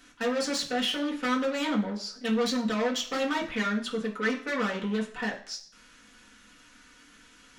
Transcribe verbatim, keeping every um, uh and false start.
I was especially fond of animals and was indulged by my parents with a great variety of pets.